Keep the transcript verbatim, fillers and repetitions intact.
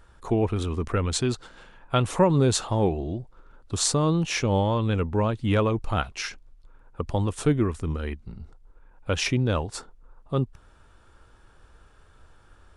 quarters of the premises, and from this hole the sun shone in a bright yellow patch upon the figure of the maiden as she knelt and